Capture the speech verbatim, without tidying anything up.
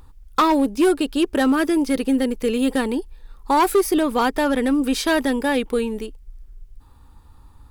ఆ ఉద్యోగికి ప్రమాదం జరిగిందని తెలియగానే ఆఫీసులో వాతావరణం విషాదంగా అయిపొయింది.